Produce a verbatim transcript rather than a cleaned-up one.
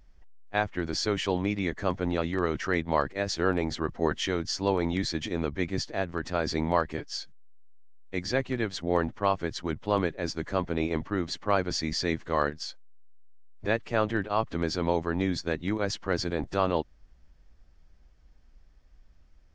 After the social media company Euro Trademark's earnings report showed slowing usage in the biggest advertising markets. Executives warned profits would plummet as the company improves privacy safeguards. That countered optimism over news that U S President Donald